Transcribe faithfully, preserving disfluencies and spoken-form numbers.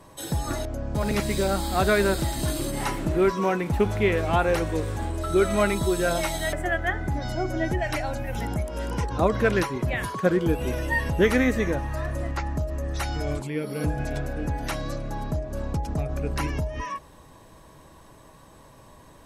Morning Ishika, आ जाओ इधर। Good morning, छुप के आ रहे रुको। गुड मॉर्निंग पूजा। आउट कर लेती, खरीद लेती। देख रही इशिका, लिया ब्रांड आकृति।